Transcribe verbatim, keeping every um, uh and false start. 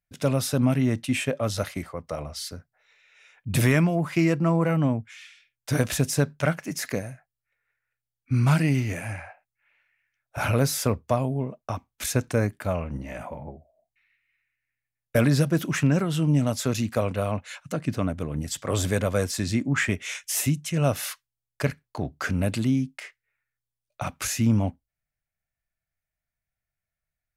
Ptala se Marie tiše a zachychotala se. Dvě mouchy jednou ranou, to je přece praktické. Marie, hlesl Paul a přetékal něhou. Elizabeth už nerozuměla, co říkal dál, a taky to nebylo nic pro zvědavé cizí uši. Cítila v krku knedlík a přímo